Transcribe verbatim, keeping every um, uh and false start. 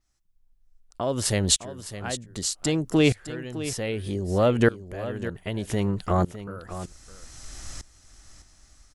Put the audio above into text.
All the same is true. Same I true. distinctly, I distinctly heard him say he loved her better than anything on earth.